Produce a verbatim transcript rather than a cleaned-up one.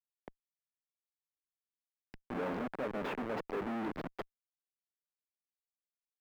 Leurs interventions restent à l'une des